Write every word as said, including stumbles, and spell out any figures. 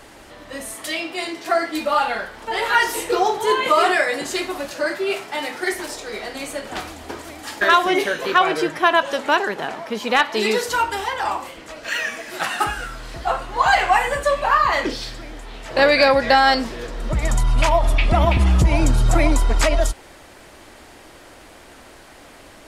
This stinking turkey butter. They had sculpted butter in the shape of a turkey and a Christmas tree, and they said no. How would how would you cut up the butter though? Because you'd have to you use. You just chop the head off. Why? Why is it so bad? There we go. We're done. Beans, greens, potatoes.